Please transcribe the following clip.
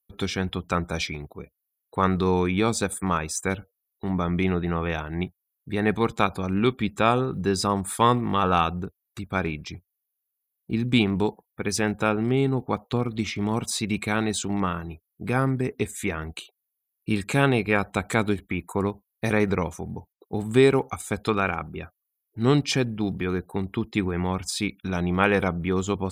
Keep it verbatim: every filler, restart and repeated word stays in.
milleottocentottantacinque, quando Joseph Meister, un bambino di nove anni, viene portato all'Hôpital des Enfants Malades di Parigi. Il bimbo presenta almeno quattordici morsi di cane su mani, gambe e fianchi. Il cane che ha attaccato il piccolo era idrofobo, ovvero affetto da rabbia. Non c'è dubbio che con tutti quei morsi l'animale rabbioso possa